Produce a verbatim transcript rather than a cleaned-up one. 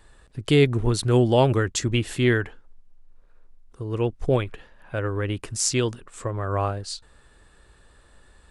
The gig was no longer to be feared. The little point had already concealed it from our eyes.